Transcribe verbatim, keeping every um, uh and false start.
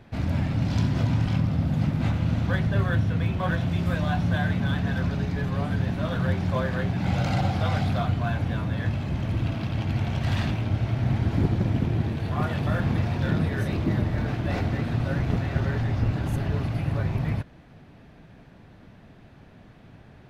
Raced over at Sabine Motor Speedway last Saturday night, had a really good run in his other race car. He raced in the summer stock class down there. Ryan Burke mentioned earlier, eight years ago today, takes the thirtieth anniversary season of the Speedway. He